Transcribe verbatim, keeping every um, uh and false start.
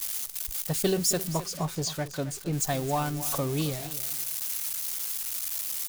The film set box office records in Taiwan, Korea,